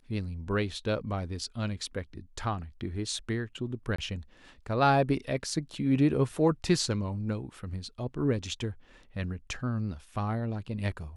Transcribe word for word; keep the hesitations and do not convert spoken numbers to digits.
Feeling braced up by this unexpected tonic to his spiritual depression, Calliope executed a fortissimo note from his upper register and returned the fire like an echo.